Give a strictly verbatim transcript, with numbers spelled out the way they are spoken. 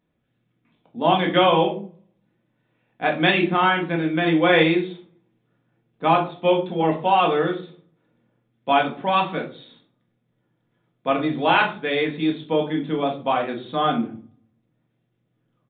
Long ago, at many times and in many ways, God spoke to our fathers by the prophets. But in these last days, He has spoken to us by His Son,